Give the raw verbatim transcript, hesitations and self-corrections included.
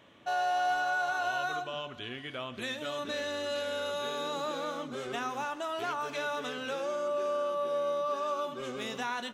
Now I'm no longer alone without a